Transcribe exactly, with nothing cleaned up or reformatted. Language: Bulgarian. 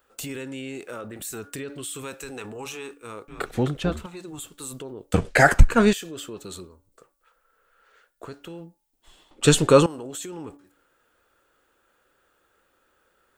тирани, а, да им се натрият носовете, не може... А, какво означава това вие да гласувате за Доналд Тръмп? Как така вие ще гласувате за Доналд Тръмп? Което, честно казвам, много силно ме...